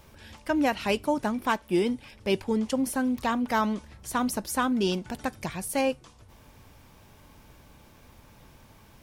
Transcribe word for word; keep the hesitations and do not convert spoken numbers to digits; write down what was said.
今日喺高等法院被判終身監禁，三十三年不得假釋。